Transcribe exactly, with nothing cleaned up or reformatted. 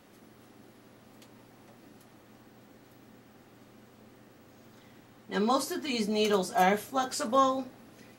Now most of these needles are flexible.